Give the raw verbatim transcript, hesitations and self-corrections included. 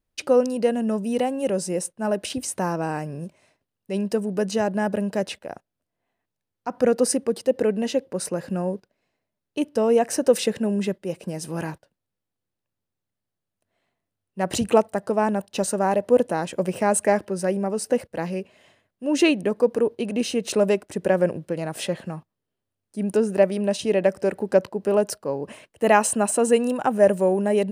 Školní den nový ranní rozjezd na lepší vstávání. Není to vůbec žádná brnkačka. A proto si pojďte pro dnešek poslechnout i to, jak se to všechno může pěkně zvorat. Například taková nadčasová reportáž o vycházkách po zajímavostech Prahy může jít do kopru, i když je člověk připraven úplně na všechno. Tímto zdravím naší redaktorku Katku Pileckou, která s nasazením a vervou na jednu